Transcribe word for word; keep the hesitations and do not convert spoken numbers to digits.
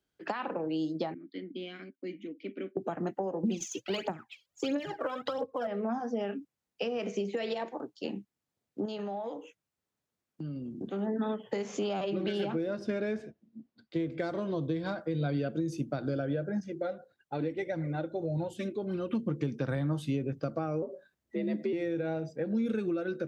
carro y ya no tendría pues yo que preocuparme por bicicleta. Si de pronto podemos hacer ejercicio allá porque ni modo. Mm. Entonces no sé si hay Lo vía. Lo que se puede hacer es que el carro nos deja en la vía principal. De la vía principal habría que caminar como unos cinco minutos porque el terreno sí es destapado, tiene piedras, es muy irregular el terreno.